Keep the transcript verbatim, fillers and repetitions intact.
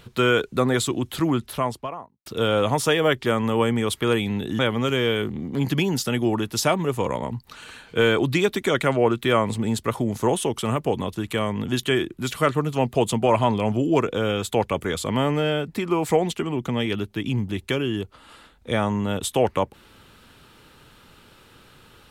Den är så otroligt transparent. Han säger verkligen och är med och spelar in i, även när det, inte minst när det går lite sämre för honom. Och det tycker jag kan vara lite grann som inspiration för oss också, den här podden. Att vi kan, vi ska, det ska självklart inte vara en podd som bara handlar om vår startupresa, men till och från ska vi nog kunna ge lite inblickar i en startup.